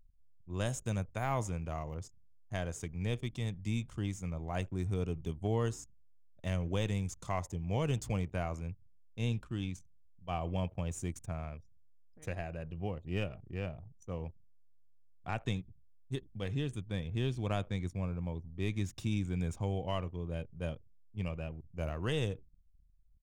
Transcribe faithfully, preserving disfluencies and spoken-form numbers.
less than one thousand dollars had a significant decrease in the likelihood of divorce, and weddings costing more than twenty thousand dollars increased by one point six times right. to have that divorce. Yeah, yeah. So I think, but here's the thing. Here's what I think is one of the most biggest keys in this whole article that, that you know, that, that I read.